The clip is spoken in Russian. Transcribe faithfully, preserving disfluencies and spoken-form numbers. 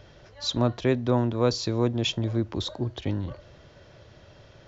смотреть дом два сегодняшний выпуск утренний